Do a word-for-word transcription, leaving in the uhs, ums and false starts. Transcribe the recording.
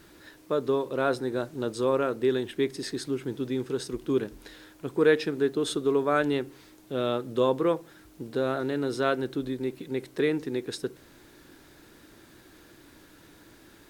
pa do raznega nadzora, dela inšpekcijskih služb in tudi infrastrukture. Lahko rečem, da je to sodelovanje uh, dobro, da ne nazadnje tudi nek, nek trend in neka statistika.